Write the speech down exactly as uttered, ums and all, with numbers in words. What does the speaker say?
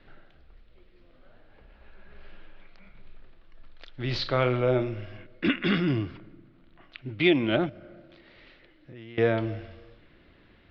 Vi skal begynne i